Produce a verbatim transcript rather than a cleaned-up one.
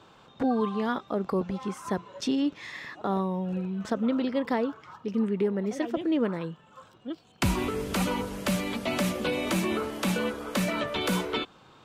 पूरियाँ और गोभी की सब्जी सबने मिलकर खाई, लेकिन वीडियो मैंने सिर्फ अपनी बनाई।